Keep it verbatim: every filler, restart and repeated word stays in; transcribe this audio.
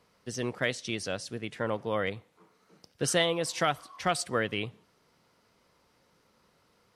is in Christ Jesus with eternal glory. The saying is trust, trustworthy.